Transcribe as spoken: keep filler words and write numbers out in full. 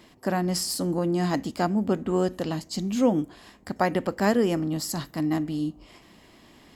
kerana sesungguhnya hati kamu berdua telah cenderung kepada perkara yang menyusahkan Nabi.